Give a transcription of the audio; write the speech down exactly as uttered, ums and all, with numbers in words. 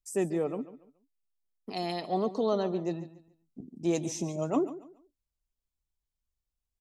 hissediyorum. Ee, onu kullanabilir diye düşünüyorum.